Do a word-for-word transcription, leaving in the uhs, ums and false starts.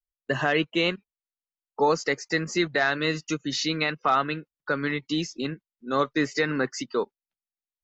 The hurricane caused extensive damage to fishing and farming communities in northeastern Mexico.